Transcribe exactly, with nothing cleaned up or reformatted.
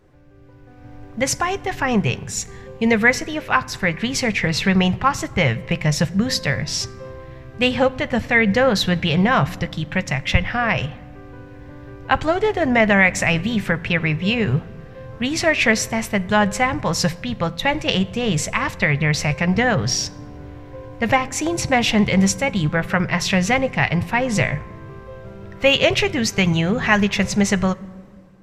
Despite the findings, University of Oxford researchers remain positive because of boosters. They hope that the third dose would be enough to keep protection high. Uploaded on medRxiv I V for peer review, researchers tested blood samples of people twenty-eight days after their second dose. The vaccines mentioned in the study were from AstraZeneca and Pfizer. They introduced the new highly transmissible